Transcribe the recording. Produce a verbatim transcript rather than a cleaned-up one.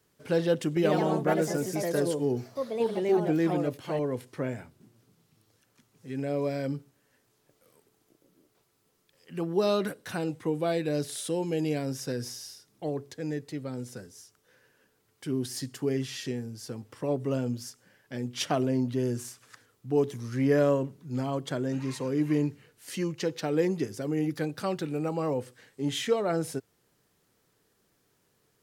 Pleasure to be among brothers and sisters who, who believe, who believe, who believe in the power of prayer. You know, um, the world can provide us so many answers, alternative answers to situations and problems and challenges, both real now challenges or even future challenges. I mean, you can count on the number of insurances